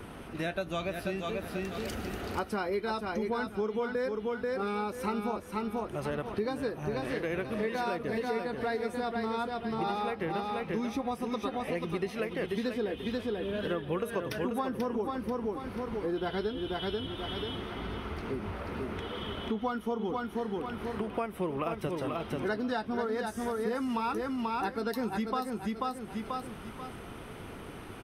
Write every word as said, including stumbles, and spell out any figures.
এটা জগের সুইচ। আচ্ছা এটা টু পয়েন্ট ফোর ভোল্টের ফোর ভোল্টের সানফর সানফর। আচ্ছা এটা ঠিক আছে ঠিক আছে। এটা এটা এটা এটা প্রাইস আছে আপনার আপনার দুইশো পঁচাত্তর টাকা। এটা বিদেশি লাইট বিদেশি লাইট বিদেশি লাইট। এটা ভোল্টেজ কত? Two point four volt four volt. এই যে দেখা দেন এই যে দেখা দেন দেখা দেন two point four volt four volt two point four volt. আচ্ছা আচ্ছা আচ্ছা। এটা কিন্তু এক নম্বর এক নম্বর সেম মাল সেম মাল। একটা দেখেন জিপাস জিপাস জিপাস